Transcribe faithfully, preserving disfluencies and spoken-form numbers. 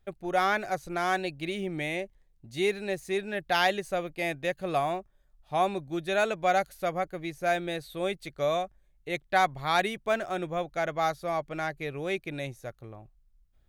हम पुरान स्नानगृहमे जीर्ण शीर्ण टाइलसभकेँ देखलहुँ हम गुजरल बरखसभक विषयमे सोचि कऽ एकटा भारीपन अनुभव करबासँ अपनाकेँ रोकि नहि सकलहुँ।